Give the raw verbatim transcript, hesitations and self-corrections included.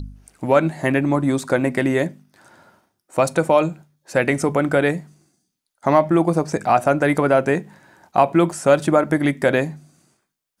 One handed mode use करने के लिए first of all settings open करें। हम आप लोगों को सबसे आसान तरीका बताते, आप लोग सर्च बार पे क्लिक करें,